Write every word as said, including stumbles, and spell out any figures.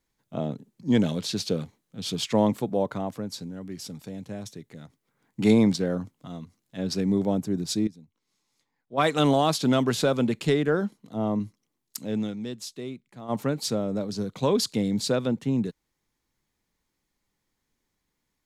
uh, you know, it's just a it's a strong football conference, and there'll be some fantastic uh, games there um, as they move on through the season. Whiteland lost to number seven Decatur um, in the Mid-State Conference. Uh, that was a close game, seventeen to